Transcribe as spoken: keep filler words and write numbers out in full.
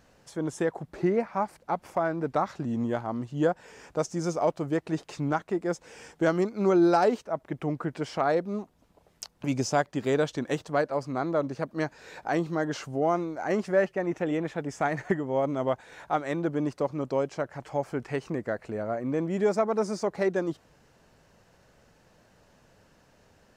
dass wir eine sehr coupéhaft abfallende Dachlinie haben hier, dass dieses Auto wirklich knackig ist. Wir haben hinten nur leicht abgedunkelte Scheiben. Wie gesagt, die Räder stehen echt weit auseinander und ich habe mir eigentlich mal geschworen, eigentlich wäre ich gern italienischer Designer geworden, aber am Ende bin ich doch nur deutscher Kartoffeltechnikerklärer in den Videos, aber das ist okay, denn ich